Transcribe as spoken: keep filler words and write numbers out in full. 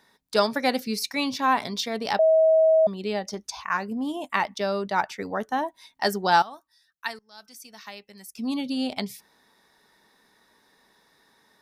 Don't forget, if you screenshot and share the episode on media, to tag me at joe dot treewortha as well. I love to see the hype in this community and